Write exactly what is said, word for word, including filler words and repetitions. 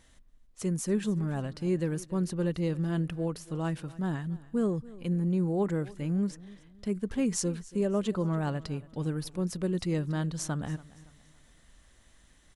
Since social morality, the responsibility of man towards the life of man, will, in the new order of things, take the place of theological morality, or the responsibility of man to some act.